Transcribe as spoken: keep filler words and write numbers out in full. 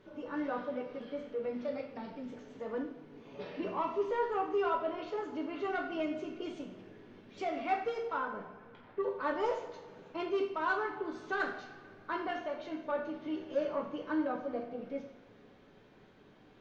The unlawful activities prevention act nineteen sixty-seven, the officers of the operations division of the N C P C shall have the power to arrest and the power to search under section forty-three A of the unlawful activities